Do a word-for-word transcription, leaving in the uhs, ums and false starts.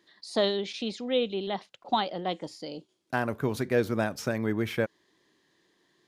So she's really left quite a legacy. And of course, it goes without saying, we wish her